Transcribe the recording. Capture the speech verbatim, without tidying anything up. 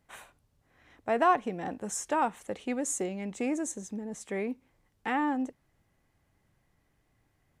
By that he meant the stuff that he was seeing in Jesus' ministry and